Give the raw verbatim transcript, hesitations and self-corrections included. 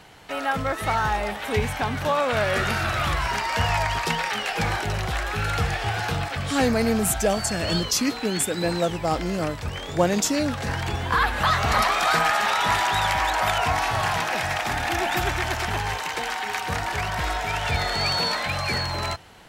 Number five, please come forward. Hi, my name is Delta, and the two things that men love about me are one and two.